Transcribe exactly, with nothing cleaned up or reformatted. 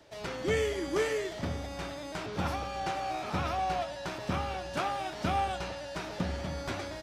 Oui, oui.